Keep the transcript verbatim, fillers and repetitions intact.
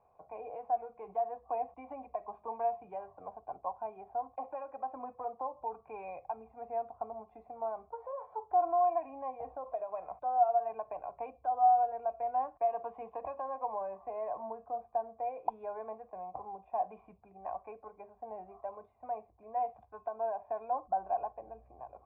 ¿ok? Es algo que ya después dicen que te acostumbras y ya después no se te antoja y eso. Espero que pase muy pronto porque a mí se me sigue antojando muchísimo, pues el azúcar, ¿no? La harina y eso, pero bueno, todo va a valer la pena, ¿ok? Todo va a valer la pena, pero pues sí, estoy tratando como de ser muy constante y obviamente también con mucha disciplina, ¿ok? Porque eso se necesita muchísima disciplina y estoy tratando de hacerlo, valdrá la pena al final, ¿ok?